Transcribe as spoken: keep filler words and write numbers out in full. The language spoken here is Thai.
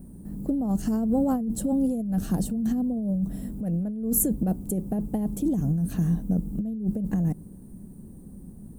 คุณหมอคะเมื่อวานช่วงเย็นนะคะช่วงห้าโมงเหมือนมันรู้สึกแบบเจ็บแป๊บๆที่หลังอะค่ะแบบไม่รู้เป็นอะไร